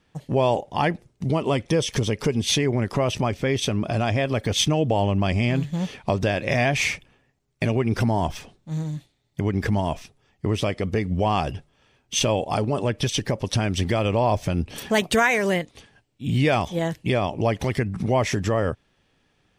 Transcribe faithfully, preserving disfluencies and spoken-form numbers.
Well, I went like this because I couldn't see it when it crossed my face, and, and I had like a snowball in my hand mm-hmm. of that ash, and it wouldn't come off. Mm-hmm. It wouldn't come off. It was like a big wad. So I went like this a couple times and got it off. and Like dryer lint. Yeah. Yeah. Yeah, like, like a washer dryer.